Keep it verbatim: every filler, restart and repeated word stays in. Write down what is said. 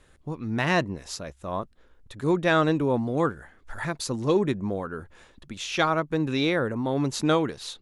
What madness, I thought, to go down into a mortar, perhaps a loaded mortar, to be shot up into the air at a moment's notice.